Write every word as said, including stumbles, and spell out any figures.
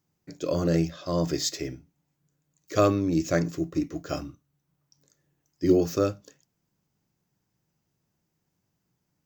on a harvest hymn. Come, ye thankful people, come. The author